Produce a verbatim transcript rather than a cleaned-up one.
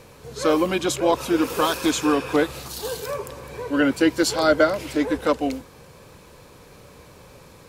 So let me just walk through the practice real quick. We're going to take this hive out and take a couple